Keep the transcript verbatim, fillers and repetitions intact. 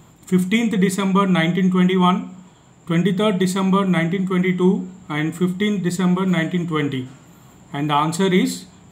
fifteenth December nineteen twenty-one, twenty-third December nineteen twenty-two and fifteenth December nineteen twenty, and the answer is